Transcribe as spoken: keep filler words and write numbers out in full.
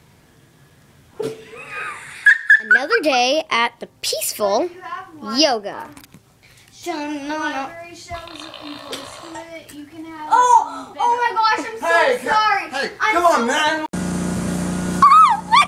Another day at the peaceful yoga. Library shelves and close you can have. Oh, oh my gosh! I'm so hey, sorry. Hey, I'm come so on, man.